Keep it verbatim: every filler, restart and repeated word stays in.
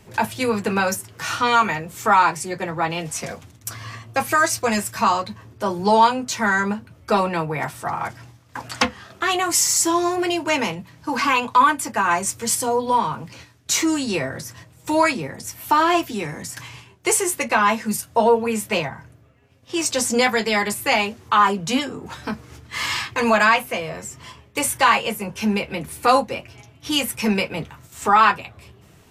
a few of the most common frogs you're going to run into. The first one is called the long-term go-nowhere frog. I know so many women who hang on to guys for so long, two years, four years, five years. This is the guy who's always there. He's just never there to say, I do. And what I say is, this guy isn't commitment phobic, he is commitment frogic.